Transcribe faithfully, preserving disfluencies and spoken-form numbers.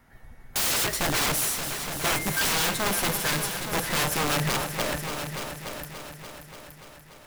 Attendance is the financial assistance for counseling and healthcare.